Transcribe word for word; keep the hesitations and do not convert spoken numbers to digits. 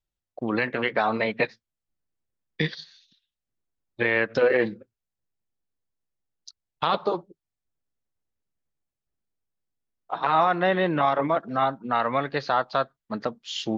coolant भी काम नहीं कर रहे तो ये- हाँ तो हाँ नहीं नहीं, नॉर्मल नॉर्मल के साथ साथ मतलब